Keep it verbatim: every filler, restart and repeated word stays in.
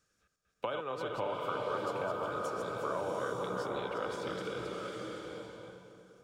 Biden also called for increased cap limits for all Americans in the address Tuesday.